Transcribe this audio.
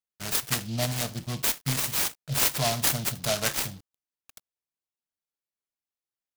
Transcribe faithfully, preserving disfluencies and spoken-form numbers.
to give many of the group's pieces a strong sense of direction.